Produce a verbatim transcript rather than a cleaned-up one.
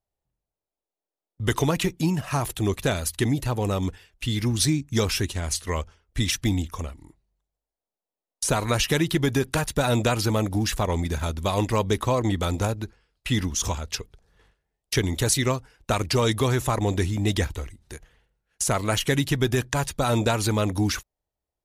به کمک این هفت نکته است که می توانم پیروزی یا شکست را پیش بینی کنم. سرلشکری که به دقت به اندرز من گوش فرا می دهد و آن را به کار می بندد پیروز خواهد شد. چنین کسی را در جایگاه فرماندهی نگه دارید. سرلشکری که به دقت به اندرز من گوش